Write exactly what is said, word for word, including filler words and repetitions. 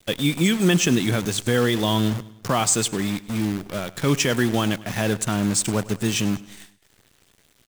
Uh, you, you mentioned that you have this very long process where you, you uh, coach everyone ahead of time as to what the vision